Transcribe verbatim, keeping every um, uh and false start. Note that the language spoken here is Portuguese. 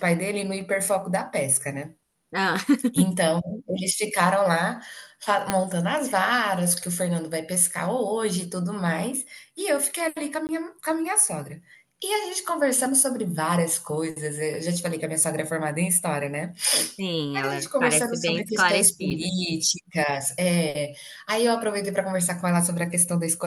pai dele no hiperfoco da pesca, né? Ah, Então, eles ficaram lá fa- montando as varas, que o Fernando vai pescar hoje e tudo mais. E eu fiquei ali com a minha, com a minha sogra. E a gente conversando sobre várias coisas. Eu já te falei que a minha sogra é formada em história, né? sim, Aí a ela gente conversando parece bem sobre questões esclarecida. políticas. É. Aí eu aproveitei para conversar com ela sobre a questão da escola